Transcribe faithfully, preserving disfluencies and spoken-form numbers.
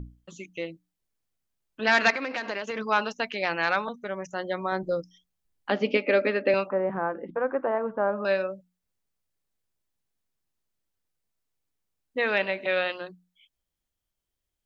Así que la verdad que me encantaría seguir jugando hasta que ganáramos, pero me están llamando. Así que creo que te tengo que dejar. Espero que te haya gustado el juego. Qué bueno, qué bueno.